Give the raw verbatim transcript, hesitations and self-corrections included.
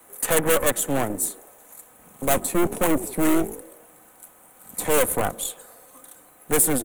Tegra X ones, about two point three teraflops. This is